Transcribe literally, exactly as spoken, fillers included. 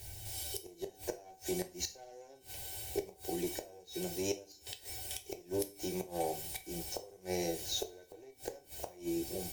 eh, ya está finalizada. Hemos publicado hace unos días el último informe sobre la colecta. Hay un